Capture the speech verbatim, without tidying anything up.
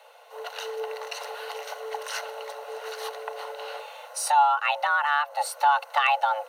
So I don't have to stock Titan